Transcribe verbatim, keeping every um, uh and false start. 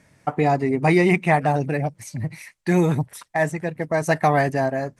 आप पे आ जाइए भैया, ये क्या डाल रहे हैं आप इसमें। तो ऐसे करके पैसा कमाया जा रहा है।